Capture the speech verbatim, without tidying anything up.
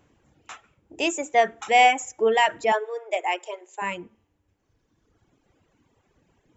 This is the best gulab jamun that I can find.